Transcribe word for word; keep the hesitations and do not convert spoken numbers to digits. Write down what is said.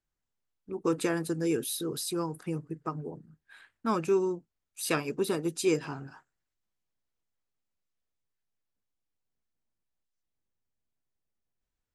如果家人真的有事，我希望我朋友会帮我嘛，那我就想也不想就借他了。